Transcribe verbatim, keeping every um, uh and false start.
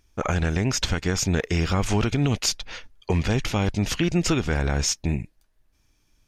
Eine längst vergessene Ära wurde genutzt, um weltweiten Frieden zu gewährleisten.